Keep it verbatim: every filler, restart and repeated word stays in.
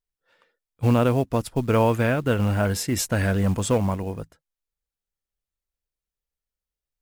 Hon hade hoppats på bra väder den här sista helgen på sommarlovet.